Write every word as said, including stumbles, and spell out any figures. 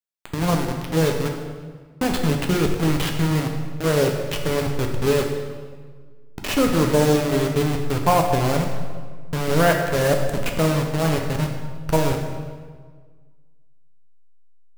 one red, actually two or three steaming red stands of red. The sugar bowl will be for Hawthorne, and the rat trap for Stone Flanagan, Poland.